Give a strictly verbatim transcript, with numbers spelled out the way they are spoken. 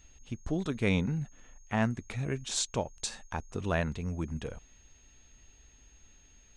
He pulled again, and the carriage stopped at the landing window.